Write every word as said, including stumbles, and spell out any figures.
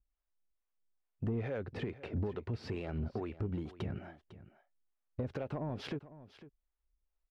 Det är högtryck både på scen och i publiken. Efter att ha avslutat